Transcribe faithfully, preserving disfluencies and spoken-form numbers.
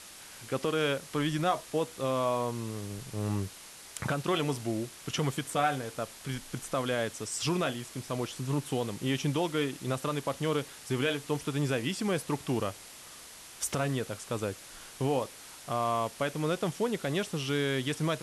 которая проведена под э, э, контролем эс бэ у, причем официально это представляется, с журналистским, самой, с информационным. И очень долго иностранные партнеры заявляли в том, что это независимая структура в стране, так сказать. Вот. Поэтому на этом фоне, конечно же, если мы